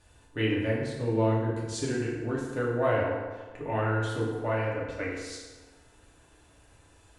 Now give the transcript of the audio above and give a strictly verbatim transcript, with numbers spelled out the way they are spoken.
Great events no longer considered it worth their while to honor so quiet a place.